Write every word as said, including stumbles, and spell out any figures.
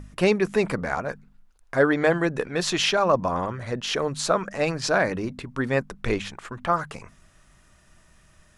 came to think about it, I remembered that Missus Schallebaum had shown some anxiety to prevent the patient from talking.